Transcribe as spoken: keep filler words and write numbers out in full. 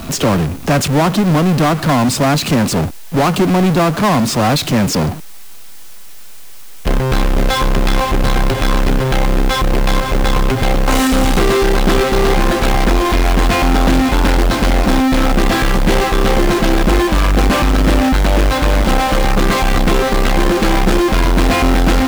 started. That's rocketmoney.com slash cancel. rocketmoney.com slash cancel.